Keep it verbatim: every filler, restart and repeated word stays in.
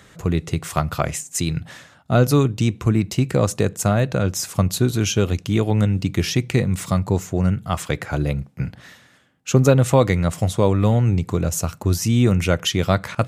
Politik Frankreichs ziehen. Also die Politik aus der Zeit, als französische Regierungen die Geschicke im frankophonen Afrika lenkten. Schon seine Vorgänger François Hollande, Nicolas Sarkozy und Jacques Chirac hatten